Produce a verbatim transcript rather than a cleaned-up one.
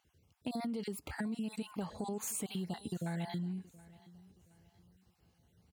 and it is permeating the whole city that you are in.